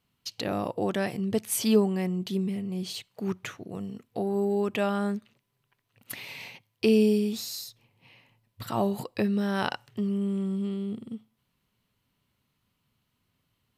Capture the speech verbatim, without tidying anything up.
oder in Beziehungen, die mir nicht gut tun, oder ich brauche immer mh,